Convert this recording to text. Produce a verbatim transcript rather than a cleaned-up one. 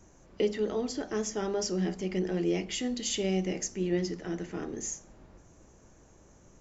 It will also ask farmers who have taken early action to share their experience with other farmers.